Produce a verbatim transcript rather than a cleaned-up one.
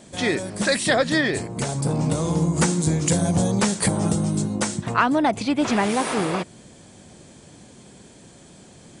섹시하지? 아무나 들이대지 말라고.